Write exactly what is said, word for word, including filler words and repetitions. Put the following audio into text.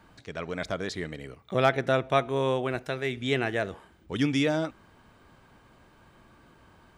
¿Qué tal? Buenas tardes y bienvenido. Hola, ¿qué tal, Paco? Buenas tardes y bien hallado. Hoy un día